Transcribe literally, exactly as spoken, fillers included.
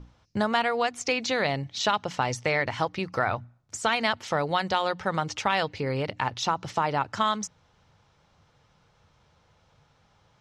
No matter what stage you're in, Shopify's there to help you grow. Sign up for a one dollar per month trial period at shopify dot com.